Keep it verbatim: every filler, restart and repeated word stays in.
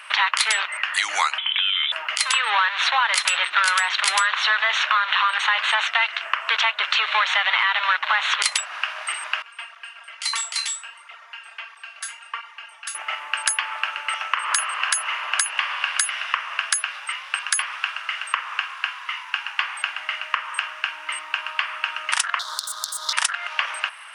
Attack two. You one. You one. SWAT is needed for arrest warrant service. Armed homicide suspect. Detective two four seven Adam requests...